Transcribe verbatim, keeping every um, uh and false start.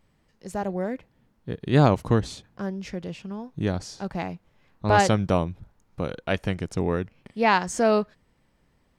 Is that a word? Y- yeah, of course. Untraditional? Yes. Okay. Unless but, I'm dumb, but I think it's a word. Yeah, so